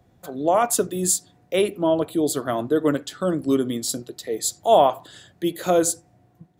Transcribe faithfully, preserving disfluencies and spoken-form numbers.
lots of these eight molecules around, they're going to turn glutamine synthetase off because